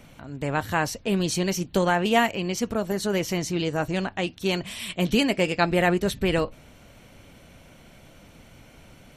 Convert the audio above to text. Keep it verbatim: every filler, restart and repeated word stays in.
de bajas emisiones, y todavía en ese proceso de sensibilización hay quien entiende que hay que cambiar hábitos, pero